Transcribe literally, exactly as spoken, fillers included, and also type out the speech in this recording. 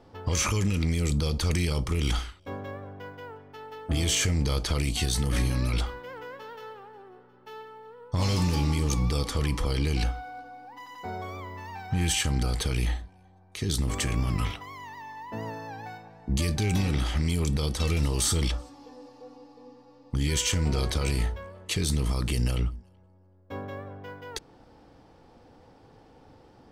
Աշխարհն էլ մի օր դադարի ապրել, ես չեմ դադարի քեզնով հիանալ, արևն էլ մի օր դադարի փայլել, ես չեմ դադարի քեզնով ջերմանալ, գետերն էլ մի օր դադարեն հոսել, ես չեմ դադարի քեզնով հագենալ